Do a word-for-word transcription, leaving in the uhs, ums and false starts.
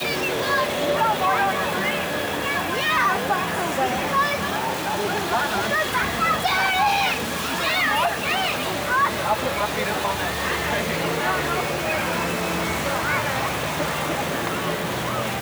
I'll put my feet up on that.